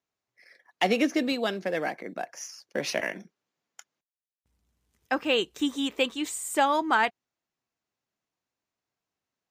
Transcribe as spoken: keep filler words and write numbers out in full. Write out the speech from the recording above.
I think it's going to be one for the record books, for sure. Okay, Kiki, thank you so much.